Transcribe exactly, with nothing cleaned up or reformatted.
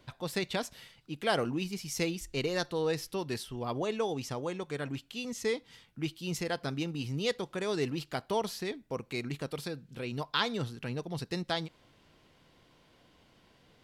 las cosechas. Y claro, Luis dieciséis hereda todo esto de su abuelo o bisabuelo, que era Luis quince. Luis quince era también bisnieto, creo, de Luis catorce, porque Luis catorce reinó años, reinó como setenta años.